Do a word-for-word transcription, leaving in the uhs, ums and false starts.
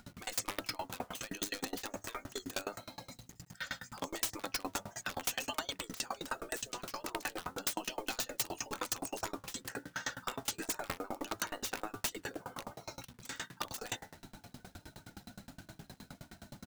Maxima Drop， 所以就是有点像台币的和 Maxima Drop。好，所以说呢，一笔交易它的 Maxima Drop 在哪呢？首先我们就要先找出它，找出它的 peak。好 ，peak 在哪呢？我们就要看一下它的 peak。好，来，